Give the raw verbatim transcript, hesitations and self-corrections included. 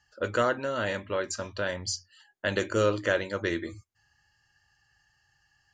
a gardener I employed sometimes, and a girl carrying a baby.